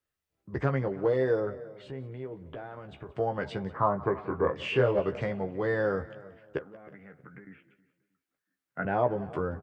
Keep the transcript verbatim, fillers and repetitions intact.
becoming aware, seeing Neil Diamond's performance in the context of that show, I became aware that Robbie had produced an album for